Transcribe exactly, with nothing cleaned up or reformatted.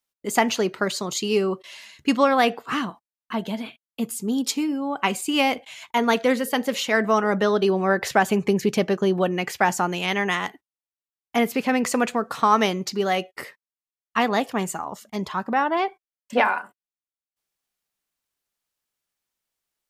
essentially personal to you, people are like, wow, I get it. It's me too. I see it. And like, there's a sense of shared vulnerability when we're expressing things we typically wouldn't express on the internet. And it's becoming so much more common to be like, I like myself and talk about it. Yeah.